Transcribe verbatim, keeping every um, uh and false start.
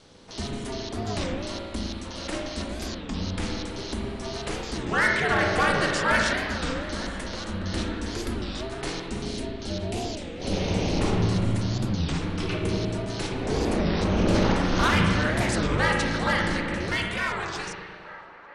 Where can I find the treasure?